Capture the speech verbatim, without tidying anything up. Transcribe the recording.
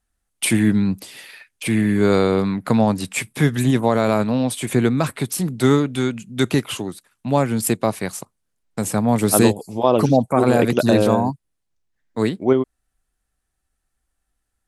Tu, tu, euh, comment on dit, tu publies, voilà, l'annonce, tu fais le marketing de, de, de quelque chose. Moi, je ne sais pas faire ça. Sincèrement, je sais Alors voilà, juste comment pour parler avec écla- les euh, gens. Oui. oui,